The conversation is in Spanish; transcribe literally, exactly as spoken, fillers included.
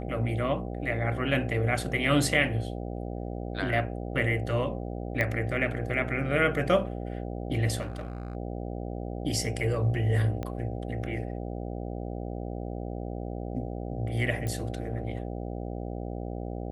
lo miró, le agarró el antebrazo, tenía once años, claro. Le apretó, le apretó, le apretó, le apretó, le apretó y le soltó. Y se quedó blanco el, el pibe. Vieras el susto que tenía.